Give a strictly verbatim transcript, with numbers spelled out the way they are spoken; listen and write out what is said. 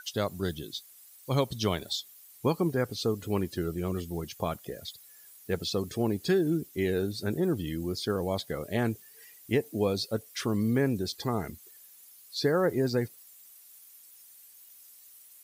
out bridges. We'll hope you join us. Welcome to episode twenty-two of the Owner's Voyage podcast. Episode twenty-two is an interview with Sarah Waskow, and it was a tremendous time. Sarah is a